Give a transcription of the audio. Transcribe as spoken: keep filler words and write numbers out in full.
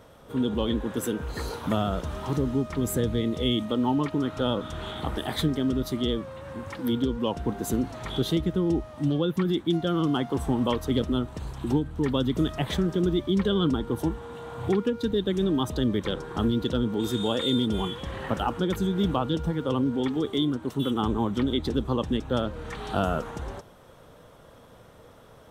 ফোনে ব্লগিং করতেছেন বা হয়তো GoPro সেভেন এইট বা নর্মাল কোনো একটা আপনি অ্যাকশন ক্যামেরা হচ্ছে গিয়ে ভিডিও ব্লগ করতেছেন, তো সেই ক্ষেত্রেও মোবাইল ফোনে যে ইন্টারনাল মাইক্রোফোন বা হচ্ছে গিয়ে আপনার GoPro বা যে কোনো অ্যাকশন ক্যামেরা যে ইন্টারনাল মাইক্রোফোন ওটার চেয়ে এটা কিন্তু মাস্ট টাইম বেটার। আমি যেটা আমি বলছি বয় এম এম ওয়ান, বাট আপনার কাছে যদি বাজেট থাকে তাহলে আমি বলবো এই মাইক্রোফোনটা না নেওয়ার জন্য। এর চেয়ে ভালো আপনি একটা